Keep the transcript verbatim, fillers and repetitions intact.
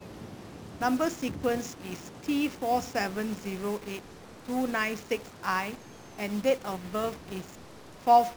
Number sequence is T four seven zero eight two nine six I and date of birth is fourth